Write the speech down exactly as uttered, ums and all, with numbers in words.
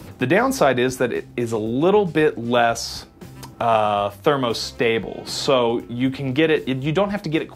The downside is that it is a little bit less uh, thermostable. So you can get it, you don't have to get it